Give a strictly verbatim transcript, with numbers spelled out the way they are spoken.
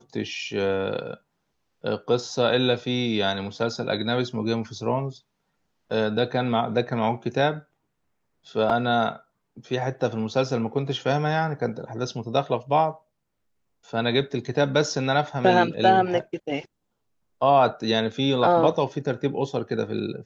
شفتش آه، آه، قصة إلا في يعني مسلسل أجنبي اسمه جيم اوف ثرونز. ده كان مع ده كان معه كتاب. فأنا في حتة في المسلسل ما كنتش فاهمها، يعني كانت الأحداث متداخلة في بعض، فأنا جبت الكتاب بس إن أنا أفهم ال... فهمتها من ال... الكتاب. اه يعني في اه لخبطة وفي ترتيب أسر كده في ال...